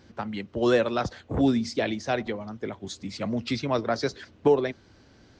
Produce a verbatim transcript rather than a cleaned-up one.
también poderlas judicializar y llevar ante la justicia. Muchísimas gracias por la